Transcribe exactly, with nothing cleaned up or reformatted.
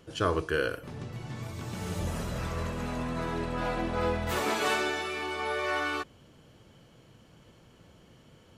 Chavaka.